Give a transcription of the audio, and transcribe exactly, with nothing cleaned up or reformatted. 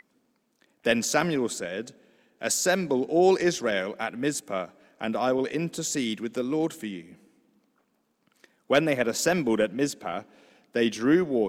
Then Samuel said, "Assemble all Israel at Mizpah, and I will intercede with the Lord for you." When they had assembled at Mizpah, they drew